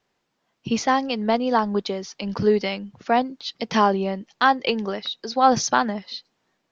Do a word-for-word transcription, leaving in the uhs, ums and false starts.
He sang in many languages including French, Italian, and English, as well as Spanish.